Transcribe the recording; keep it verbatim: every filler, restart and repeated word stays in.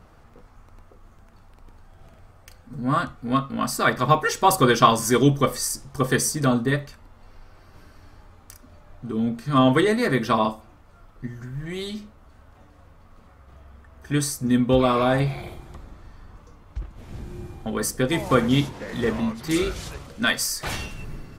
Ouais, ouais, ouais, ça va être. En plus, je pense qu'on a genre zéro prophétie, prophétie dans le deck. Donc, on va y aller avec genre lui plus Nimble Ally. On va espérer pogner l'habilité. Nice.